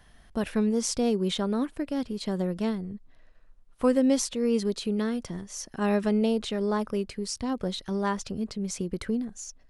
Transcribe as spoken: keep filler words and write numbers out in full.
But from this day we shall not forget each other again, for the mysteries which unite us are of a nature likely to establish a lasting intimacy between us.